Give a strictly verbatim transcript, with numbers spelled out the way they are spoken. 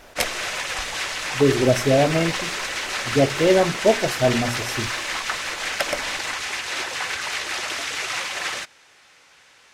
Desgraciadamente, ya quedan pocas almas así.